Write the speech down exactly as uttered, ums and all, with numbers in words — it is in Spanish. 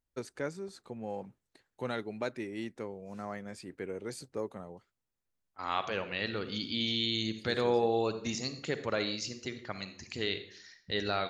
los casos como con algún batidito o una vaina así, pero el resto todo con agua. Ah, pero Melo, y, y Sí, sí, sí. pero dicen que por ahí científicamente que el agua